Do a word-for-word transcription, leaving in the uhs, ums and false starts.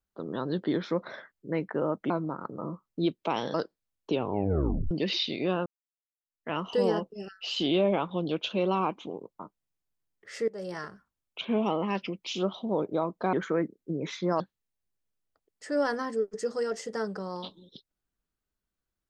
怎么样？就比如说那个干嘛呢？一般点你就许愿，然对呀，后对呀，许愿，然后你就吹蜡烛嘛。是的呀。吹完蜡烛之后要干，比如说你是要吹完蜡烛之后要吃蛋糕。